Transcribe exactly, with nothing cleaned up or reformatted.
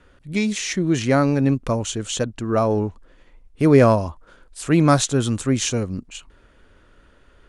Guiche, who was young and impulsive, said to Raoul, "Here we are, three masters and three servants."